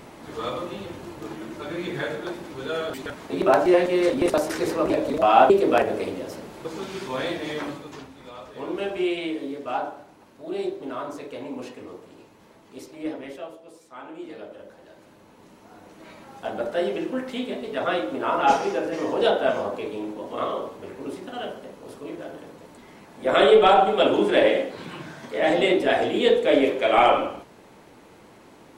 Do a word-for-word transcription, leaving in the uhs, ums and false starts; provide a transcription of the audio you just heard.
ये बात यह है कि ये बात के बारे में कही जा सकती है, उनमें भी ये बात पूरे इत्मीनान से कहनी मुश्किल होती है, इसलिए हमेशा उसको सानवी जगह पे रखा जाता है। अलबत्ता ये बिल्कुल ठीक है कि जहाँ इत्मीनान आखिरी दर्जे में हो जाता है मुहक्किकीन को, वहाँ बिल्कुल उसी तरह रखते हैं, उसको भी ध्यान रखते हैं। यहाँ ये बात भी मलहूज रहे कि अहले जाहिलियत का ये कलाम